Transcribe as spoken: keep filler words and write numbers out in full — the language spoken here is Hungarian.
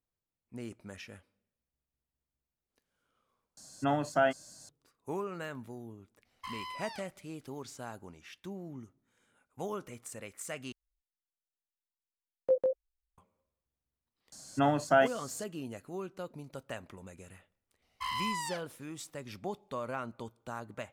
Népmese. No sign. Hol nem volt, még hetet-hét országon is túl, volt egyszer egy szegény. No sign. Olyan szegények voltak, mint a templom egere. Vízzel főztek, s bottal rántották be.